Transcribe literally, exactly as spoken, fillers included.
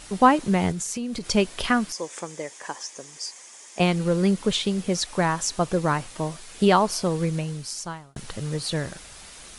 The white man seemed to take counsel from their customs, and relinquishing his grasp of the rifle, he also remained silent and reserved.